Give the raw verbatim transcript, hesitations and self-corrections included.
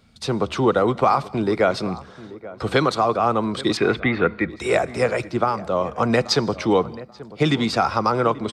temperatur, der ude på aftenen ligger sådan på femogtredive grader, når man måske sidder og spiser. Det, det, er, det er rigtig varmt, og, og nattemperatur, heldigvis har, har mange nok